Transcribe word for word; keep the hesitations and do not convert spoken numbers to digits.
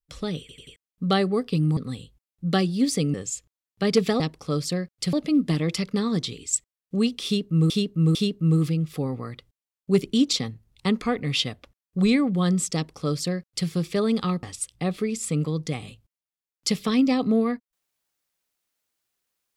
play, by working more, by using this, by developing closer to developing better technologies. We keep, mo- keep, mo- keep moving forward. With Echen and partnership, we're one step closer to fulfilling our purpose every single day. To find out more,